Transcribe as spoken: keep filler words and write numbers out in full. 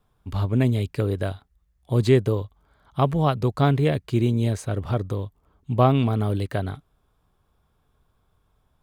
ᱵᱷᱟᱵᱽᱱᱟᱧ ᱟᱹᱭᱠᱟᱹᱣ ᱮᱫᱟ ᱚᱡᱮ ᱫᱚ ᱟᱵᱚᱣᱟᱜ ᱫᱳᱠᱟᱱ ᱨᱮᱭᱟᱜ ᱠᱤᱨᱤᱧᱤᱭᱟᱹ ᱥᱟᱨᱵᱷᱟᱨ ᱫᱚ ᱵᱟᱝ ᱢᱟᱱᱟᱣ ᱞᱮᱠᱟᱱᱟᱜ ᱾